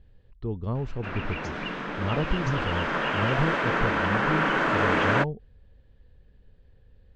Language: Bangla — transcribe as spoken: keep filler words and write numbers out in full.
তো গাঁও শব্দ থেকে। মারাঠি ভাষায় মাধব অর্থাৎ মাটি এবং গাঁও